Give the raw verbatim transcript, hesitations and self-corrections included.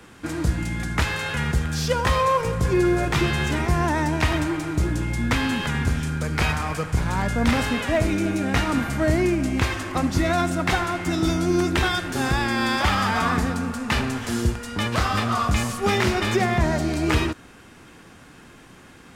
showing you a good time. But now the piper must be paid, and I'm afraid I'm just about to lose my mind. Swing your daddy.